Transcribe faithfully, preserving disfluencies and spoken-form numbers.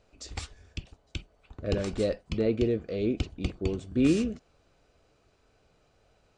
And I get negative eight equals B.